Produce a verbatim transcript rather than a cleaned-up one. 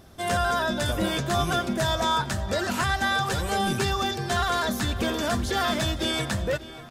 فيكم امتلأ بالحلا والذوق والناس كلهم شاهدين.